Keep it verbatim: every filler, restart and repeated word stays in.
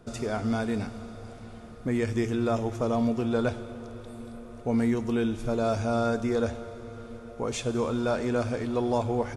أعمالنا من يهده الله فلا مضل له ومن يضلل فلا هادي له، وأشهد أن لا إله إلا الله وحده